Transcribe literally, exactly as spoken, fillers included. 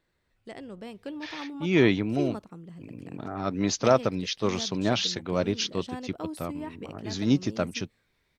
لأنه بين كل مطعم ومطعم И في ему مطعم لهالأكلات. м, администратор, لهيك ничтоже التركية сумняшься, بتشغل говорит المهمين что-то الأجانب أو tипа السياح там, «А, بأكلات извините, там المميزة что-то